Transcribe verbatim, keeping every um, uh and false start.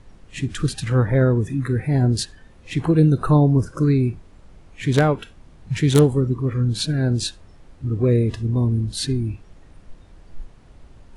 She twisted her hair with eager hands. She put in the comb with glee. She's out, and she's over the glittering sands, and away to the moaning sea.